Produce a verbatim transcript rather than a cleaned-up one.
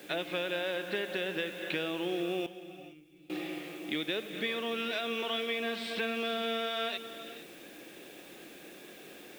أفلا تتذكرون يدبر الأمر من السماء